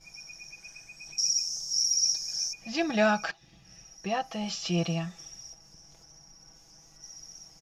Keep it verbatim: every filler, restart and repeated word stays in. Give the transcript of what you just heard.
земляк пятая серия.